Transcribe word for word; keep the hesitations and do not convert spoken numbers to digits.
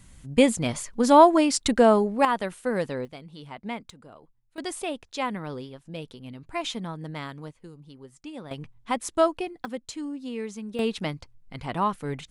Business was always to go rather further than he had meant to go, for the sake generally of making an impression on the man with whom he was dealing, had spoken of a two years' engagement, and had offered